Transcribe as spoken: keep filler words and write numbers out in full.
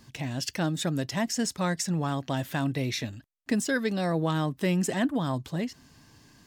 Cast comes from the Texas Parks and Wildlife Foundation, conserving our wild things and wild places.